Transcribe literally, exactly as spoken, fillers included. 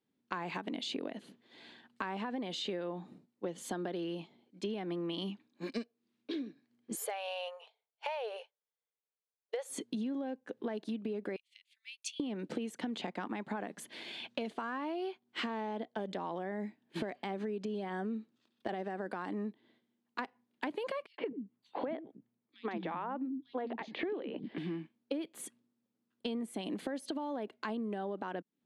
I have an issue with. I have an issue with somebody DMing me saying, hey, this, you look like you'd be a great fit for my team. Please come check out my products. If I had a dollar for every D M that I've ever gotten, I, I think I could quit my job. Like, I, truly, mm-hmm. It's insane. First of all, like, I know about a